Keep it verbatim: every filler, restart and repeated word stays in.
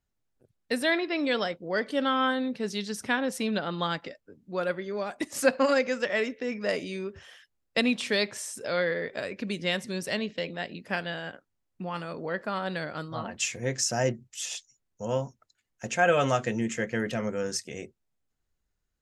Is there anything you're like working on? Because you just kind of seem to unlock it, whatever you want. So like, is there anything that you, any tricks or uh, it could be dance moves, anything that you kind of want to work on or unlock? Uh, tricks? I, well, I try to unlock a new trick every time I go to skate.